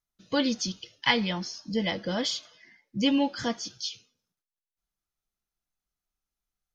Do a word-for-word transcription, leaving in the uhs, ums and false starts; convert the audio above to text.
politique Alliance de la gauche démocratique.